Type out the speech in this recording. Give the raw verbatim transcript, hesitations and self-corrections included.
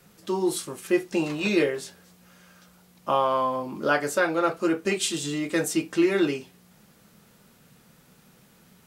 Tools for fifteen years. Um, like I said, I'm gonna put a picture so you can see clearly